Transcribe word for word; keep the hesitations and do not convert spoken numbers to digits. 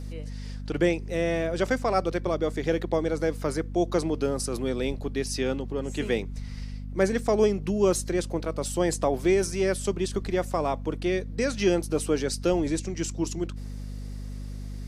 Tudo bem. É, já foi falado até pelo Abel Ferreira que o Palmeiras deve fazer poucas mudanças no elenco desse ano para o ano Sim. que vem. Mas ele falou em duas, três contratações, talvez, e é sobre isso que eu queria falar, porque desde antes da sua gestão existe um discurso muito